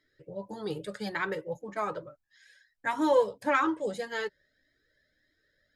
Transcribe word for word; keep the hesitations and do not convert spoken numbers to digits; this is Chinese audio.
国公民就可以拿美国护照的嘛。然后特朗普现在